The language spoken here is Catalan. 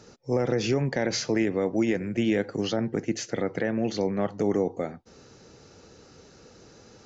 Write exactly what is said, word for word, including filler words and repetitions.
La regió encara s'eleva avui en dia causant petits terratrèmols al nord d'Europa.